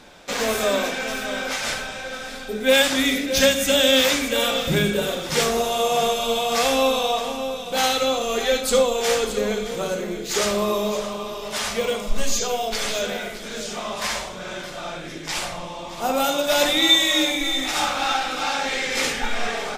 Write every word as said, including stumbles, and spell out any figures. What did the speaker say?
ببین که زینب پدرجان برای تو دل پریشان گرفته شام غریب اول غریب